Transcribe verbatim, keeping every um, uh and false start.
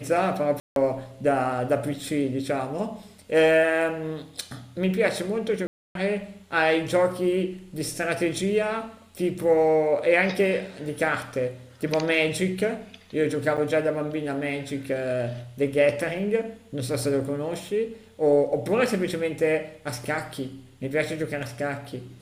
proprio da, da P C, diciamo. Ehm, mi piace molto giocare ai giochi di strategia tipo, e anche di carte, tipo Magic. Io giocavo già da bambina a Magic eh, The Gathering, non so se lo conosci, o, oppure semplicemente a scacchi. Mi piace giocare a scacchi.